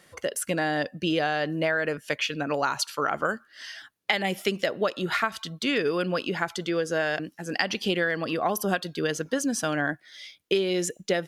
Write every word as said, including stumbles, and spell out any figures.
that's going to be a narrative fiction that'll last forever. And I think that what you have to do and what you have to do as a as an educator and what you also have to do as a business owner is dev-